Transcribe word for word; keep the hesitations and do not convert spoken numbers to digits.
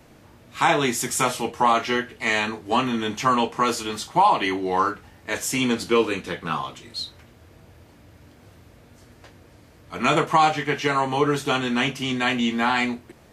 highly successful project and won an internal President's Quality Award at Siemens Building Technologies. Another project at General Motors done in nineteen ninety-nine